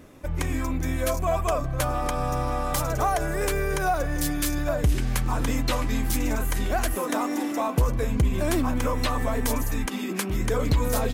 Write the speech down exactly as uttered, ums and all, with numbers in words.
Que um dia eu vou voltar. Ai, ai, ai. Ali onde vim assim, toda a culpa botei em mim. A tropa vai conseguir, que deu em cruzagem.